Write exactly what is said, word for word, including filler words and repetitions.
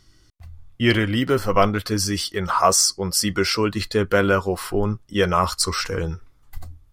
Ihre Liebe verwandelte sich in Hass und sie beschuldigte Bellerophon, ihr nachzustellen.